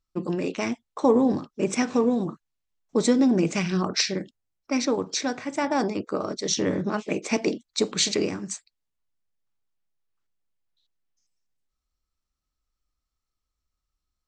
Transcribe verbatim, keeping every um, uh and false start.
有个梅干扣肉嘛，梅菜扣肉嘛，我觉得那个梅菜很好吃，但是我吃了他家的那个就是什么梅菜饼，就不是这个样子。